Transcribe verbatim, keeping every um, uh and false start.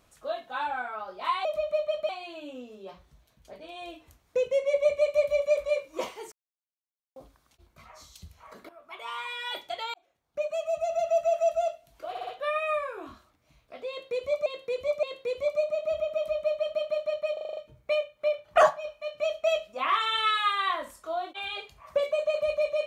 Good girl. Yay. Beep, beep, beep, beep. Ready? Beep, beep, beep, beep, beep, beep, beep, beep. Yes. Touch. Good girl. Ready? Steady. Beep, beep, beep, beep, beep, beep, beep, beep. Good girl. Ready? Beep, beep, beep, beep, beep, beep, beep, beep, beep, beep, beep, beep, beep, beep, beep, beep, beep, beep, beep. Beep, beep, beep, beep, beep, beep, beep. Yes. Good. Beep, beep, beep, beep, beep, beep.